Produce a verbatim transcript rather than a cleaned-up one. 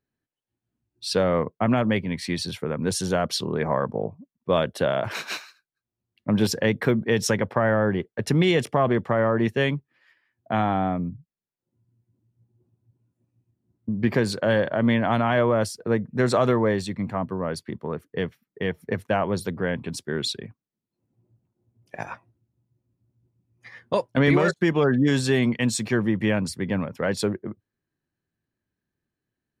So I'm not making excuses for them. This is absolutely horrible, but uh, I'm just, it could, it's like a priority. To me, it's probably a priority thing. Um, because I, I mean, on iOS, like there's other ways you can compromise people if, if, if, if that was the grand conspiracy. Yeah. Well, I mean, most were... people are using insecure V P Ns to begin with, right? So